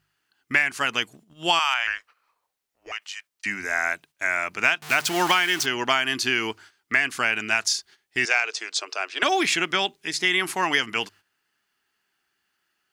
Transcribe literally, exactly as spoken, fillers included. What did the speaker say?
Manfred, like, why would you do that? Uh, but that that's what we're buying into. We're buying into Manfred, and that's his attitude sometimes. You know what we should have built a stadium for, and we haven't built